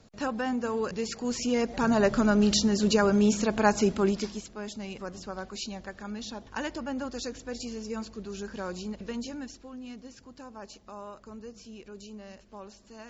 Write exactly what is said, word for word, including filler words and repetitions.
To będą dyskusje, panel ekonomiczny z udziałem ministra pracy i polityki społecznej Władysława Kosiniaka-Kamysza, ale to będą też eksperci ze Związku Dużych Rodzin. Będziemy wspólnie dyskutować o kondycji rodziny w Polsce,